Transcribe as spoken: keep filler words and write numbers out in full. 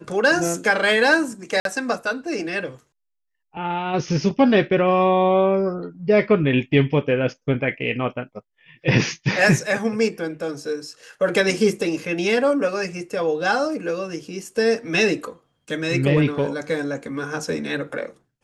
Puras no. carreras que hacen bastante dinero. Ah, se supone, pero ya con el tiempo te das cuenta que no tanto. Este... Es, es un mito entonces, porque dijiste ingeniero, luego dijiste abogado y luego dijiste médico. Que médico, médico. Bueno, es la que, la que más hace dinero, creo.